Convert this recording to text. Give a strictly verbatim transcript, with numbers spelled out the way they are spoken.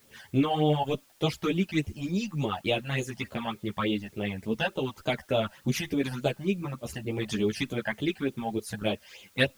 Но вот то, что Liquid и Nigma, и одна из этих команд не поедет на Энд, вот это вот как-то, учитывая результат Nigma на последнем мейджоре, учитывая, как Liquid могут сыграть, это